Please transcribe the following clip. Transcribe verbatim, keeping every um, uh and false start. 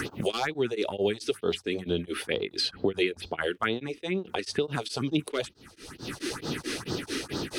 Why were they always the first thing in a new phase? Were they inspired by anything? I still have so many questions.